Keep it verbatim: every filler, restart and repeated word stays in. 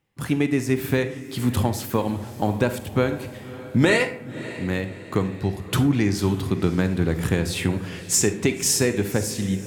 Imprimer des effets qui vous transforment en Daft Punk, mais, mais comme pour tous les autres domaines de la création, cet excès de facilité